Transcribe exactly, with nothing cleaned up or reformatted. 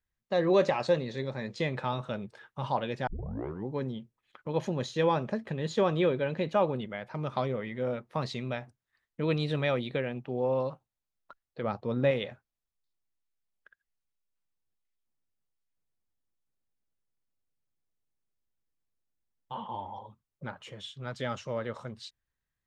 但如果假设你是一个很健康、很很好的一个家如果你如果父母希望他可能希望你有一个人可以照顾你呗，他们好有一个放心呗。如果你一直没有一个人多，对吧？多累呀、哦，那确实，那这样说就很